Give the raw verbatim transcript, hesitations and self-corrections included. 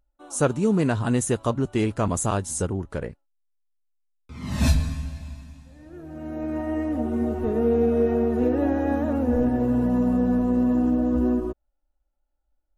सर्दियों में नहाने से कब्ल तेल का मसाज जरूर करें।